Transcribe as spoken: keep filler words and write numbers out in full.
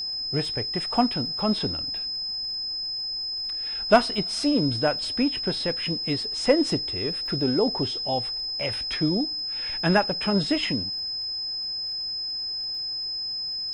respective consonant. Thus it seems that speech perception is sensitive to the locus of F two, and that the transition